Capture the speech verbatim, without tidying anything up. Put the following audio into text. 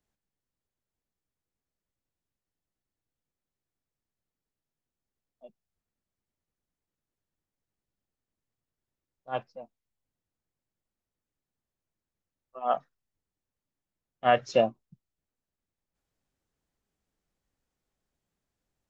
अच्छा। हाँ। अच्छा।